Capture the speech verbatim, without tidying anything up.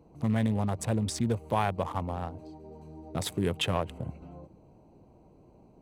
from anyone, I tell them, see the fire behind my eyes. That's free of charge, man.